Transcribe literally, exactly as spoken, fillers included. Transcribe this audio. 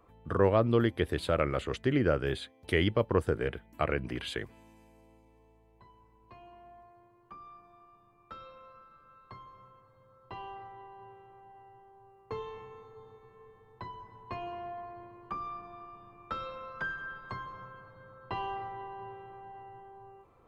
rogándole que cesaran las hostilidades, que iba a proceder a rendirse.